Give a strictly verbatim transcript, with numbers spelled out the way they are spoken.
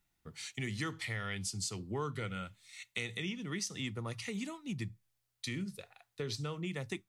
or, you know, your parents. And so we're going to, and, and even recently you've been like, hey, you don't need to do that. There's no need. I think